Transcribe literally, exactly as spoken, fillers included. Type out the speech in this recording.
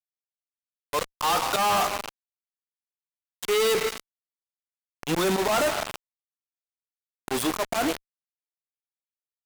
और आका के मुंह मुबारक वुजू का पानी,